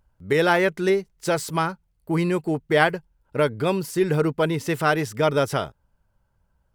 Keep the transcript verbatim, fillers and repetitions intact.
बेलायतले चस्मा, कुहिनोको प्याड र गम सिल्डहरू पनि सिफारिस गर्दछ।